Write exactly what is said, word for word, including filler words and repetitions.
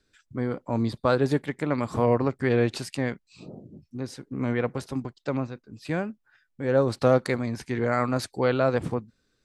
mi- o mis padres, yo creo que a lo mejor lo que hubiera hecho es que les- me hubiera puesto un poquito más de atención. Me hubiera gustado que me inscribieran a una escuela de fútbol